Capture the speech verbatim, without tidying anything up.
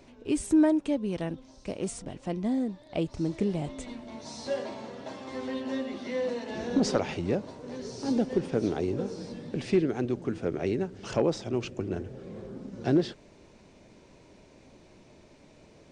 اسما كبيرا كاسم الفنان أيتمن كلات. مسرحية عندها كلفة معينة، الفيلم عنده كلفة معينة، الخواص احنا واش قلنا له أنا